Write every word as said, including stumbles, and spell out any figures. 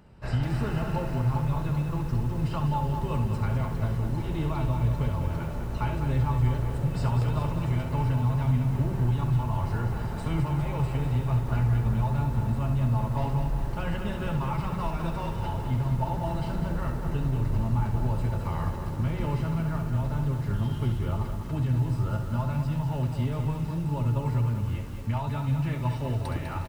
几次人口普查，苗家民都主动上报过各种材料，但是无一例外都被退了回来。孩子得上学，从小学到中学都是苗家民苦苦央求老师。虽说没有学籍吧，但是这个苗丹总算念到了高中。但是面对马上到来的高考，一张薄薄的身份证真就成了迈不过去的坎儿。没有身份证，苗丹就只能退学了。不仅如此，苗丹今后结婚、工作这都是问题。苗家明这个后悔啊！